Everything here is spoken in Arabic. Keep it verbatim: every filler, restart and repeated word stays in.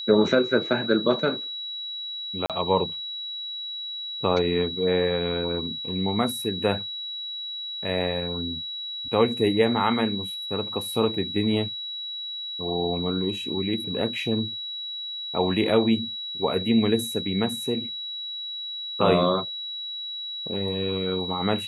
في مسلسل فهد البطل. لا برضه. طيب آه الممثل ده، آه انت قلت ايام عمل مسلسلات كسرت الدنيا، وملوش وليه في الاكشن، او ليه قوي، وقديم ولسه بيمثل. طيب اه. آه وما عملش